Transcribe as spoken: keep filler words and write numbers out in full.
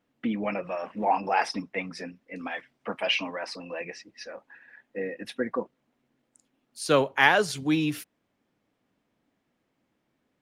be one of the long lasting things in, in my professional wrestling legacy. So it, it's pretty cool. So as we